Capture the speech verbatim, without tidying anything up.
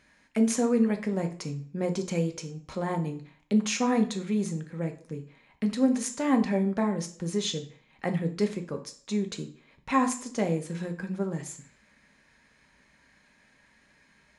And so in recollecting, meditating, planning, and trying to reason correctly, and to understand her embarrassed position and her difficult duty, passed the days of her convalescence.